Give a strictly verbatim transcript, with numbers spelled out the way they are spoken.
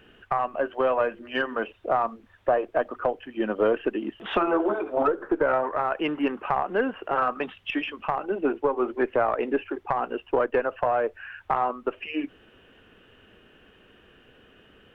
um, as well as numerous um, state agricultural universities. So we've worked with our uh, Indian partners, um, institution partners, as well as with our industry partners to identify um, the few